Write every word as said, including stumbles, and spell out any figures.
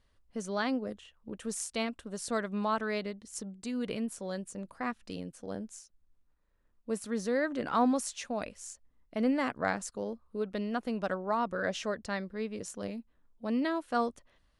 His language, which was stamped with a sort of moderated, subdued insolence and crafty insolence, was reserved and almost choice, and in that rascal, who had been nothing but a robber a short time previously, one now felt